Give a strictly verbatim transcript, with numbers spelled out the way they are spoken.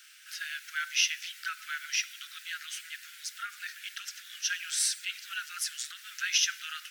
Pojawi się winda, pojawią się udogodnienia dla osób niepełnosprawnych i to w połączeniu z piękną elewacją, z nowym wejściem do ratusza